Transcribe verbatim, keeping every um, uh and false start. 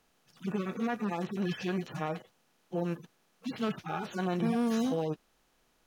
Und wir haben immer gemeinsam eine schöne Zeit. Und nicht nur Spaß, sondern mhm. Freude.